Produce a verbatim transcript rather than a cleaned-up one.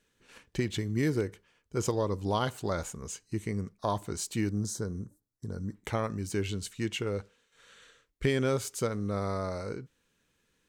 Teaching music, there's a lot of life lessons you can offer students and, you know, current musicians, future pianists, and uh,